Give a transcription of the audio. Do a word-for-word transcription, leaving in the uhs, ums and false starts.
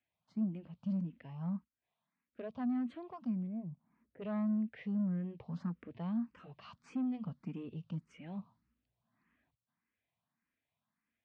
주인들 곁들이니까요. 그렇다면 천국에는 그런 금은 보석보다 더 가치 있는 것들이 있겠지요.